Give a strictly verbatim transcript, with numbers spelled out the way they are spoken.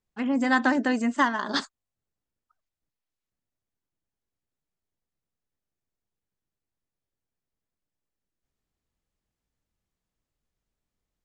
我圣节那东西都已经菜完了。